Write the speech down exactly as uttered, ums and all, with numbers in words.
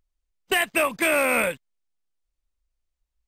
That felt good!